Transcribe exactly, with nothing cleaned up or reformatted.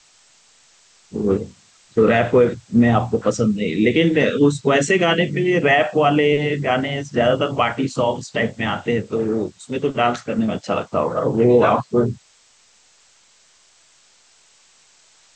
तो, तो रैप में आपको पसंद नहीं, लेकिन उस वैसे गाने पे, रैप वाले गाने ज्यादातर पार्टी सॉन्ग्स टाइप में आते हैं, तो उसमें तो डांस करने में अच्छा लगता होगा वो आपको।